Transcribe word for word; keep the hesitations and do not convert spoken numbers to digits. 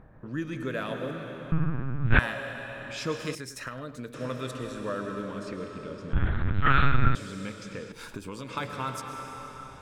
really good album that showcases talent, and it's one of those cases where I really want to see what he does next. This was a mixtape. This wasn't high concept.